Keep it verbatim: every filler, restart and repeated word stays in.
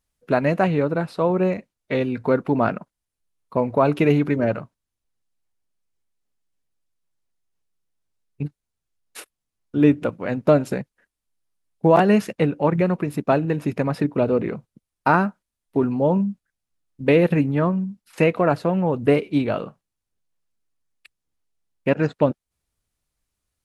planetas y otra sobre el cuerpo humano. ¿Con cuál quieres ir primero? Listo, pues entonces, ¿cuál es el órgano principal del sistema circulatorio? A, pulmón, B, riñón, C, corazón o D, hígado. ¿Qué responde?